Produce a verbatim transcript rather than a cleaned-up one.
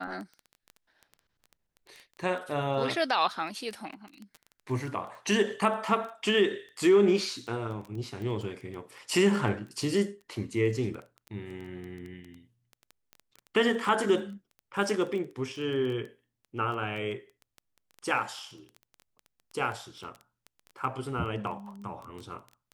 它呃不是导航系统，不是导，就是它它就是只有你喜呃你想用的时候也可以用，其实很其实挺接近的，嗯，但是它这个、嗯、它这个并不是拿来驾驶驾驶上，它不是拿来导导航上，